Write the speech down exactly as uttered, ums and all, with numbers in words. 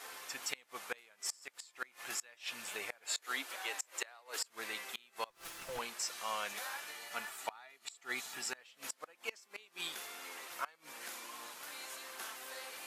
to Tampa Bay on six straight possessions. They had a streak against Dallas where they gave up points on on five straight possessions. But I guess maybe I'm